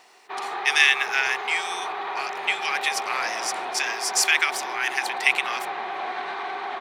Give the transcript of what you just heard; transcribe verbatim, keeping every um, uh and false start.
And then uh, new uh, New Watch's Eyes says Spec Ops: The Line has been taken off